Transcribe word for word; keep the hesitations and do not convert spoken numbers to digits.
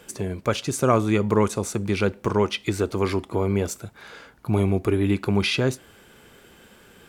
Почти сразу я бросился бежать прочь из этого жуткого места. К моему превеликому счастью,